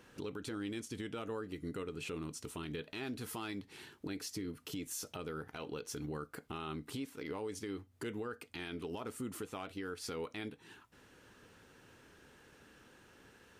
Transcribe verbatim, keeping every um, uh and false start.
libertarian institute dot org. You can go to the show notes to find it and to find links to Keith's other outlets and work. Um, Keith, you always do good work and a lot of food for thought here. So, and